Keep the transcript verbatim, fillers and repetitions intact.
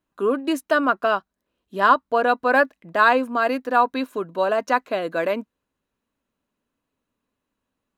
विकृत दिसता म्हाका ह्या परपरत डायव्ह मारीत रावपी फुटबॉलाच्या खेळगड्यांची